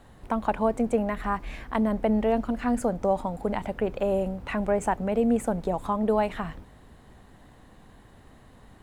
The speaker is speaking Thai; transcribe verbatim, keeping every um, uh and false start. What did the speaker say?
ต้องขอโทษจริงๆนะคะอันนั้นเป็นเรื่องค่อนข้างส่วนตัวของคุณอัธกฤษเองทางบริษัทไม่ได้มีส่วนเกี่ยวข้องด้วยค่ะ